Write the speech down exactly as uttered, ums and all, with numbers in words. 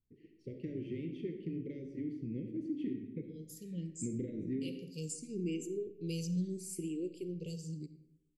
Só que a gente aqui no Brasil, isso não faz sentido. Nossa, mas... No Brasil... É porque assim, mesmo, mesmo no frio aqui no Brasil,